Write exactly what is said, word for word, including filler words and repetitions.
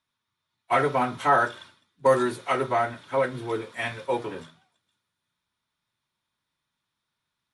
Audubon Park borders Audubon, Helenswood, and Oakland.